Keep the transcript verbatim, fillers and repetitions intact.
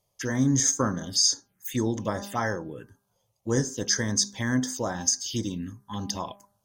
Strange furnace, fueled by firewood, with a transparent flask heating on top.